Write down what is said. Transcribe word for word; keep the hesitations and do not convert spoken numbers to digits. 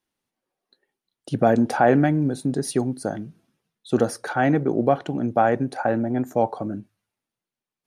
Die beiden Teilmengen müssen disjunkt sein, so dass keine Beobachtungen in beiden Teilmengen vorkommen.